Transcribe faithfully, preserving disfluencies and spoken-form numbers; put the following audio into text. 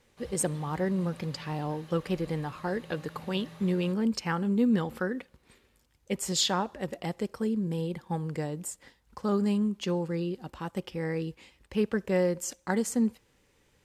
is a modern mercantile located in the heart of the quaint New England town of New Milford. It's a shop of ethically made home goods, clothing, jewelry, apothecary, paper goods, artisan